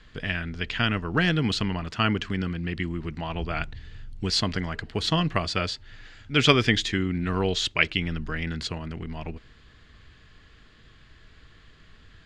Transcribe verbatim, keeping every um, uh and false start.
and they count over random with some amount of time between them, and maybe we would model that with something like a Poisson process. There's other things too, neural spiking in the brain and so on that we model with.